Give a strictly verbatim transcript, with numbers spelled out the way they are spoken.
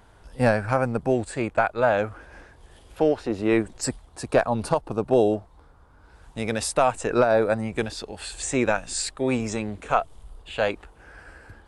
you know, having the ball teed that low forces you to, to get on top of the ball. You're going to start it low and you're going to sort of see that squeezing cut shape.